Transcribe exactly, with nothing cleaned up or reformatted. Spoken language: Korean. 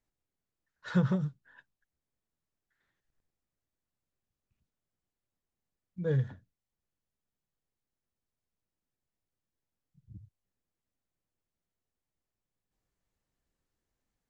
네.